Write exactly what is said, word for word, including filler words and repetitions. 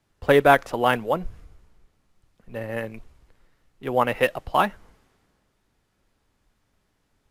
play back to line one, and then you'll want to hit apply.